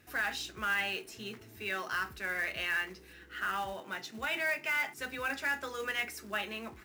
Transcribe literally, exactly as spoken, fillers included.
fresh my teeth feel after and how much whiter it gets. So if you want to try out the Luminix whitening